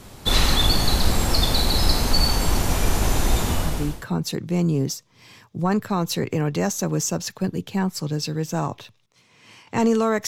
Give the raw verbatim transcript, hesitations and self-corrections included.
The concert venues. One concert in Odessa was subsequently canceled as a result. Annie Lorek